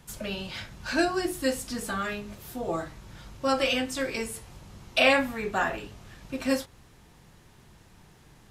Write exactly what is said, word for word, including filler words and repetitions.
Me. Who is this design for? Well, the answer is everybody, because